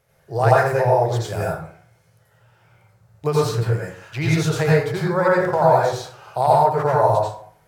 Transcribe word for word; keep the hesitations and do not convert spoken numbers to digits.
like they've always been. Listen to me. Jesus paid too great a price on the cross